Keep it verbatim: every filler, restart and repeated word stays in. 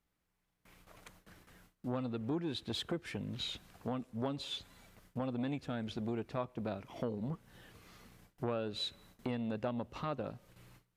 One of the Buddha's descriptions, one, once, one of the many times the Buddha talked about home, was in the Dhammapada,